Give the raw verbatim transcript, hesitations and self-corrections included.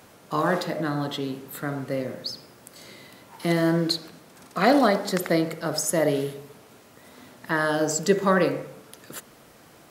our technology from theirs. And I like to think of SETI as departing